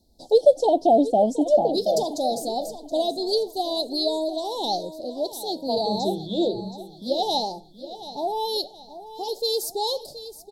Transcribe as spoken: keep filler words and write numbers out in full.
We can talk to ourselves. It's fine. We can talk to ourselves, but I believe that we are live. It looks like we are. To you. Yeah. Yeah. All right. Hi, Facebook.